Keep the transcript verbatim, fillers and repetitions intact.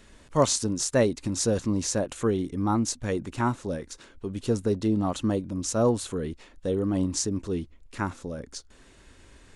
Protestant state can certainly set free, emancipate the Catholics, but because they do not make themselves free, they remain simply Catholics.